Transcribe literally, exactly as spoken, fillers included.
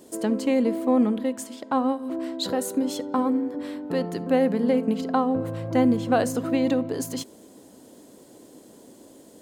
Bist am Telefon und regst dich auf, schreist mich an, bitte Baby leg nicht auf, denn ich weiß doch wie du bist, ich